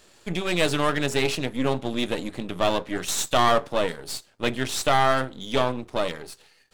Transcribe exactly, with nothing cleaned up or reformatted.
What are you doing as an organization if you don't believe that you can develop your star players, like your star young players?